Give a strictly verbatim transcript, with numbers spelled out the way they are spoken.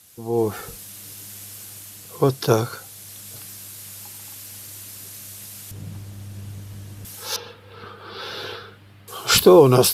Любовь. Вот так. Что у нас?